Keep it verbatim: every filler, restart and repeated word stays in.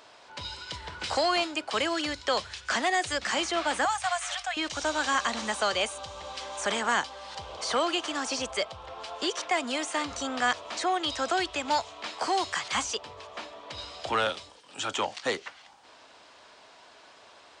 講演でこれを言うと必ず会場がざわざわするという言葉があるんだそうです。それは衝撃の事実、生きた乳酸菌が腸に届いても効果なし。これ社長、はい、